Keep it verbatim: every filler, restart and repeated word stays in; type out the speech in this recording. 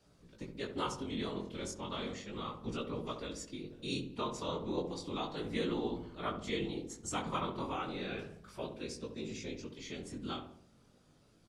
tych piętnastu milionów, które składają się na budżet obywatelski i to, co było postulatem wielu rad dzielnic, zagwarantowanie kwoty sto pięćdziesiąt tysięcy dla